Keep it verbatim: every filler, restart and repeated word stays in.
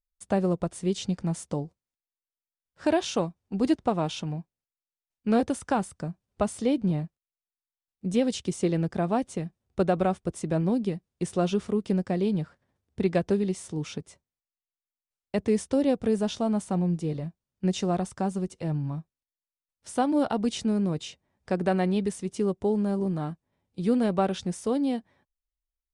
ставила подсвечник на стол. Хорошо, будет по-вашему. Но это сказка, последняя. Девочки сели на кровати, подобрав под себя ноги и сложив руки на коленях, приготовились слушать. Эта история произошла на самом деле, начала рассказывать Эмма. В самую обычную ночь, когда на небе светила полная луна, юная барышня Соня